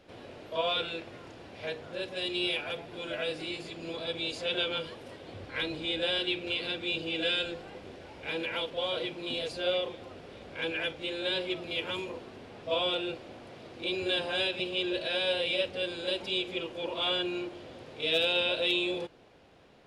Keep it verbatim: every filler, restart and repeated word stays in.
قال حدثني عبد العزيز بن أبي سلمة عن هلال بن أبي هلال عن عطاء بن يسار عن عبد الله بن عمرو قال إن هذه الآية التي في القرآن يا أيها